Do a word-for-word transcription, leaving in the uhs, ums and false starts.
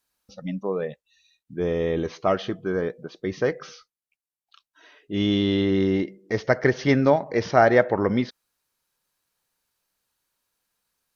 lanzamiento de, del Starship de, de SpaceX. Y está creciendo esa área por lo mismo.